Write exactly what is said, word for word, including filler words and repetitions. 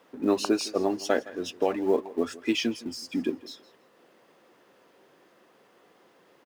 hypnosis alongside his bodywork with patients and students.